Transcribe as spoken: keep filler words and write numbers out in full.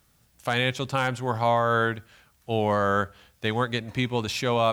financial times were hard, or they weren't getting people to show up